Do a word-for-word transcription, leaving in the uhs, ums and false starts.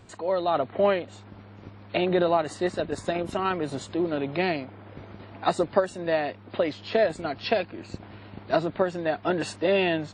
score a lot of points and get a lot of assists at the same time is a student of the game. That's a person that plays chess, not checkers. That's a person that understands